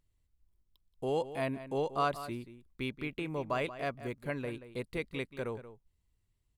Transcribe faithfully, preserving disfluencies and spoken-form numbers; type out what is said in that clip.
ਓ N O R C ਪੀ P T mobile app ਵੇਖਣ ਲਈ ਇੱਥੇ ਕਲਿੱਕ ਕਰੋ।